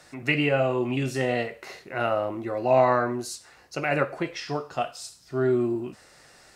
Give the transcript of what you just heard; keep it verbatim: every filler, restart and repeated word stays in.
video, music, um, your alarms, some other quick shortcuts through